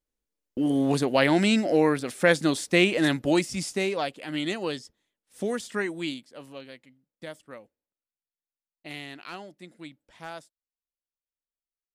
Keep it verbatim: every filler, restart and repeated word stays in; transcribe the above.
was it Wyoming or was it Fresno State and then Boise State? Like, I mean, it was four straight weeks of like, like a death row. And I don't think we passed